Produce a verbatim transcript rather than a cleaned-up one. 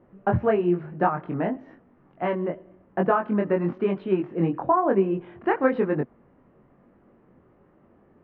a slave document and a document that instantiates inequality, the Declaration of Independence